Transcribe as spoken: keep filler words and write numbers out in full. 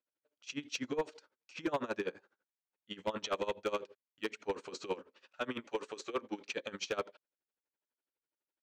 چی چی گفت؟ کی آمده؟ ایوان جواب داد: یک پروفسور. همین پروفسور بود که امشب